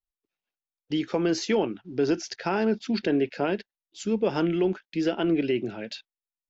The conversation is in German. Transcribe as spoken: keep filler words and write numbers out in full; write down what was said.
Die Kommission besitzt keine Zuständigkeit zur Behandlung dieser Angelegenheit.